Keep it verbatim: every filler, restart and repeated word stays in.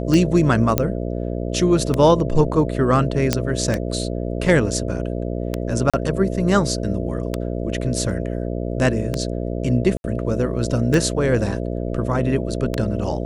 Leave we my mother, truest of all the poco curantes of her sex, careless about it, as about everything else in the world which concerned her, that is, indifferent whether it was done this way or that, provided it was but done at all.